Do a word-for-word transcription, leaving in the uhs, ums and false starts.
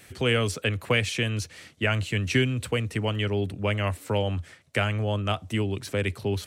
Players in questions: Yang Hyun-jun, twenty-one-year-old winger from Gangwon. That deal looks very close